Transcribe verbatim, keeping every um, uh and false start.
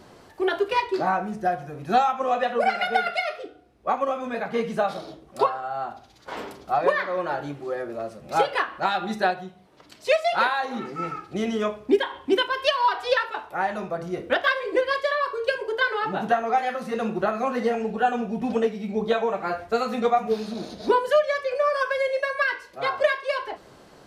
Kuna tu keki? Ah, mimi sitaki hizo vitu. Sasa hapo niwaambia tu umeka keki. Hapo niwaambia umeka keki sasa. Ah. Ah, wewe ndio unaharibu wewe sasa. Shika. Ah, mimi sitaki. Sio shika. Ai, nini hiyo? Nita nitapatia wote hapa. Ah, ndio mpatie. Nataka nikachelewa kuingia mkutano hapa. Mkutano gani hata usiende mkutano? Sasa unajua mkutano mkutupu na hiki kingo kiako na sasa singepanga nguo mzuri. Nguo mzuri hata unaona venye nimematch. Ya kula yote.